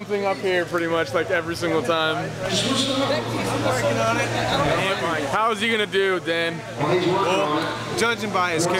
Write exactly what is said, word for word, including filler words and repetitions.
Thing up here pretty much like every single time. Working on it. How's he gonna do, Dan? Well, judging by his character.